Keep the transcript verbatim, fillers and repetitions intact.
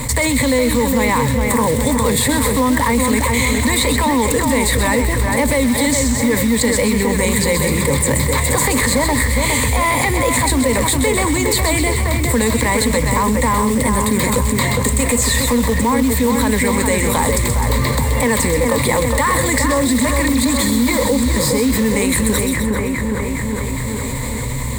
steen gelegen, of nou ja, vooral op een surfplank eigenlijk. Dus ik kan wel wat updates gebruiken. Even eventjes, vier zes een nul negen zeven drie, dat, dat vind ik gezellig. Uh, en ik ga zo meteen ook spelen, win spelen, voor leuke prijzen bij Downtown. En natuurlijk de tickets voor de Bob Marley film gaan er zo meteen nog uit. En natuurlijk ook jouw dagelijkse dosis lekkere muziek hier op zevenennegentig.